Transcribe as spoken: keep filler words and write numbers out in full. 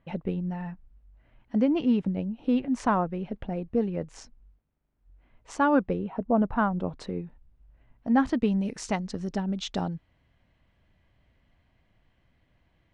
had been there, and in the evening he and Sowerby had played billiards. Sowerby had won a pound or two, and that had been the extent of the damage done.